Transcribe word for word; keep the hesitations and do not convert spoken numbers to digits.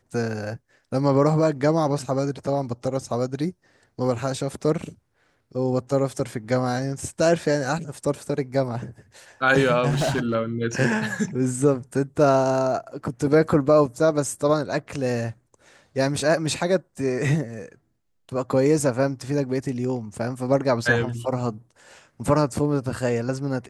آه، لما بروح بقى الجامعة بصحى بدري، طبعا بضطر اصحى بدري، ما بلحقش افطر، وبضطر افطر في الجامعة. يعني انت عارف يعني احلى فطار فطار الجامعة. ايوه، والشله والناس كده. بالظبط. انت كنت باكل بقى وبتاع، بس طبعا الاكل يعني مش مش حاجة ت- تبقى كويسة، فاهم، تفيدك بقية اليوم، فاهم، فبرجع ايوه بصراحة بالظبط. مفرهد، مفرهد فوق ما تتخيل. لازم